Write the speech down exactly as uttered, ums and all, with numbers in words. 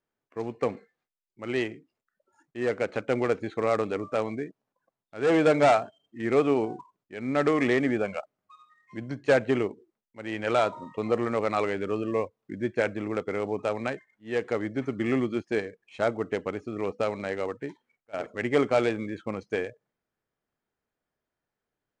ప్రభుత్వం మళ్ళీ ఈ యొక్క చట్టం కూడా తీసుకురావడం జరుగుతూ ఉంది. అదేవిధంగా ఈరోజు ఎన్నడూ లేని విధంగా విద్యుత్ ఛార్జీలు మరి ఈ నెల తొందరలోనే ఒక నాలుగైదు రోజుల్లో విద్యుత్ ఛార్జీలు కూడా పెరగబోతా ఉన్నాయి. ఈ యొక్క విద్యుత్ బిల్లులు చూస్తే షాక్ కొట్టే పరిస్థితులు వస్తూ ఉన్నాయి. కాబట్టి మెడికల్ కాలేజీని తీసుకొని వస్తే